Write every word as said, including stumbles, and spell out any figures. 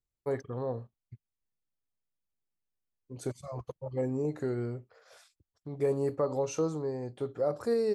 Ouais, clairement. Donc, c'est ça, autant gagner que gagner pas grand-chose, mais te... après.